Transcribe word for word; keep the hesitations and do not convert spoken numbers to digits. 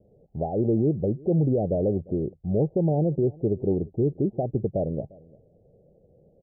வாயிலேயே வைக்க முடியாத அளவுக்கு மோசமான டேஸ்ட் இருக்கிற ஒரு கேக்கை சாப்பிட்டு பாருங்க.